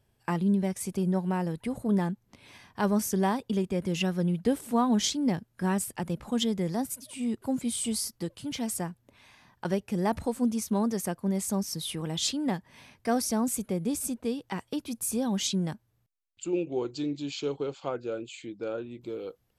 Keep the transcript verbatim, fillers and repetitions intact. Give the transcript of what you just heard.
à l'université normale du Hunan. Avant cela, il était déjà venu deux fois en Chine grâce à des projets de l'Institut Confucius de Kinshasa. Avec l'approfondissement de sa connaissance sur la Chine, Gao Xiang s'était décidé à étudier en Chine.